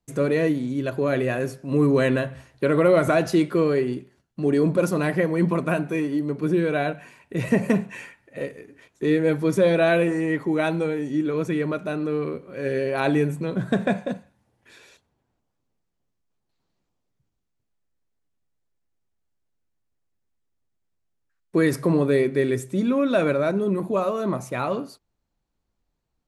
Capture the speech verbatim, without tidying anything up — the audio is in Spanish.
historia y, y la jugabilidad es muy buena. Yo recuerdo cuando estaba chico y murió un personaje muy importante y me puse a llorar. Eh, Sí, me puse a llorar eh, jugando y luego seguía matando eh, aliens, ¿no? Pues como de, del estilo, la verdad no, no he jugado demasiados.